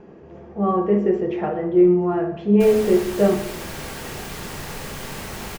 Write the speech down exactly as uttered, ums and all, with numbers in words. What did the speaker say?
Wow, this is a challenging one. P A system.